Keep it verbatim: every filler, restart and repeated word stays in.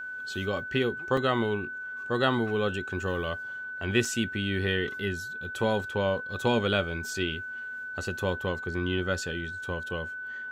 So you got a programmable programmable logic controller, and this C P U here is a twelve twelve or twelve eleven C. I said twelve twelve because in university I used the twelve twelve.